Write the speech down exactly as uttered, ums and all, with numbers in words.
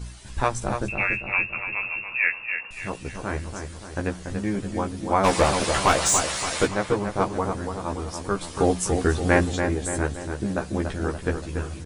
Past us countless times, and if renewed one wild round twice, but never without wondering how those first gold seekers managed the ascent in that winter of fifty-nine.